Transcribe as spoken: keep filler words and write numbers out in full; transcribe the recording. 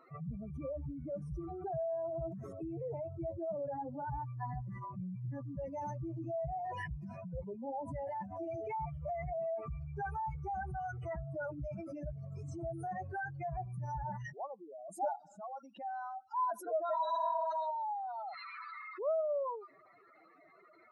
사와디캅 아스로카.